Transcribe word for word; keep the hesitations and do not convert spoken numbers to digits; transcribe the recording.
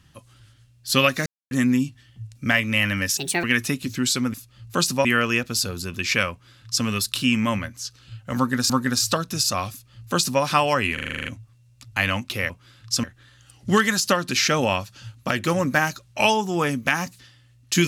So like I said in the magnanimous intro, we're going to take you through some of the, first of all, the early episodes of the show, some of those key moments. And we're going to we're going to start this off. First of all, how are you? I don't care. So we're going to start the show off by going back all the way back to